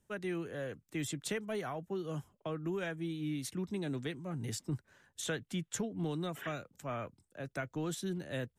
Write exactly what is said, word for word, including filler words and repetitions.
er det jo, det er jo september, I afbryder, og nu er vi i slutningen af november næsten. Så de to måneder fra, fra at der er gået siden, at